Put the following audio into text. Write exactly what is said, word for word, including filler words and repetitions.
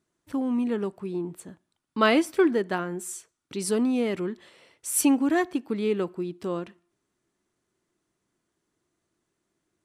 umilă locuință. Maestrul de dans, prizonierul, singuraticul ei locuitor,